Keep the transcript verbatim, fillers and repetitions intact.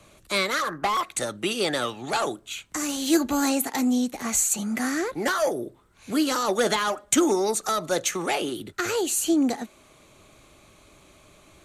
And I'm back to being a roach. Uh, you boys uh, need a singer? No, we are without tools of the trade. I sing...